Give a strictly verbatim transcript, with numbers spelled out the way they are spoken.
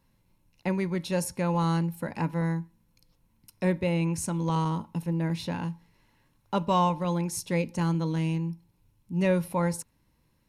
and we would just go on forever, obeying some law of inertia, a ball rolling straight down the lane, no force